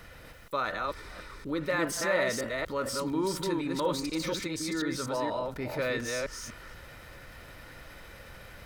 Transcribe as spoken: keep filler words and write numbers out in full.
But uh, with that said, let's move to the most interesting series of all, because